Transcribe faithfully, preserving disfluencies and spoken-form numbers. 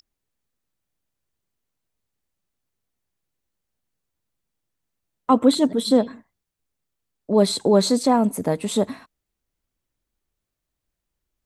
哦，不是不是，我是我是这样子的，就是